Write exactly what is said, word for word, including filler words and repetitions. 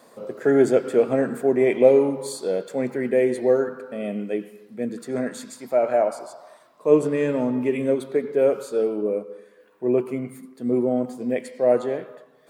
The crew is up to one hundred forty-eight loads, uh, twenty-three days worked, and they've been to two hundred sixty-five houses. Closing in on getting those picked up, so uh, we're looking to move on to the next project.